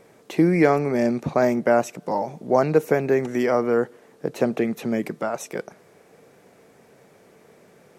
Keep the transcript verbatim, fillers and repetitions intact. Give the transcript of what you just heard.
Two young men playing basketball, one defending the other attempting to make a basket.